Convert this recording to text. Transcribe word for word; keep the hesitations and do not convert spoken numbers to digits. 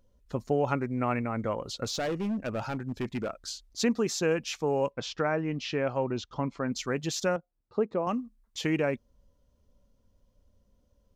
for four hundred ninety-nine dollars, a saving of one hundred fifty bucks. Simply search for Australian Shareholders Conference Register, click on two-day